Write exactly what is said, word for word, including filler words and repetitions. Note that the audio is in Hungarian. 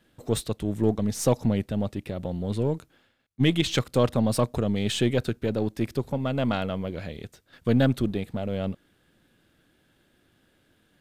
szórakoztató vlog, ami szakmai tematikában mozog, mégiscsak tartalmaz akkora mélységet, hogy például TikTokon már nem állna meg a helyét. Vagy nem tudnék már olyan